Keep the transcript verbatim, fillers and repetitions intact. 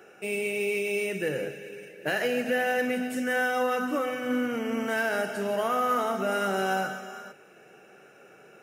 أَإِذَا مِتْنَا وَكُنَّا تُرَابًا